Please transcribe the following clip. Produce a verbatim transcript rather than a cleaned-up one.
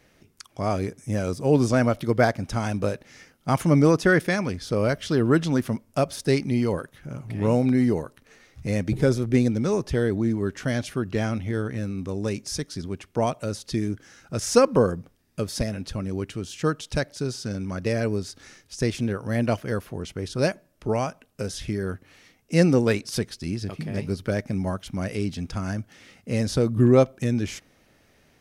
Wow. Yeah, as old as I am, I have to go back in time, but I'm from a military family. So actually originally from upstate New York, uh, okay. Rome, New York. And because of being in the military, we were transferred down here in the late sixties, which brought us to a suburb of San Antonio, which was Church, Texas. And my dad was stationed at Randolph Air Force Base. So that brought us here in the late sixties. If okay. you, that goes back and marks my age and time. And so grew up in the